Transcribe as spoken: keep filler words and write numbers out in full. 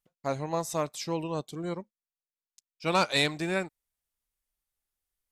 performans artışı olduğunu hatırlıyorum. Şu an A M D'den